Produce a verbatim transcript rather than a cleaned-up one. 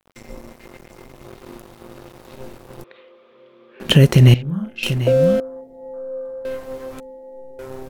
Retenemos, retenemos.